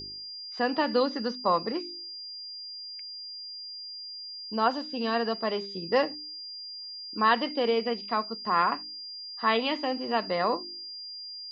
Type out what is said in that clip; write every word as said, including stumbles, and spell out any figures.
Santa Dulce dos Pobres, Nossa Senhora do Aparecida, Madre Teresa de Calcutá, Rainha Santa Isabel,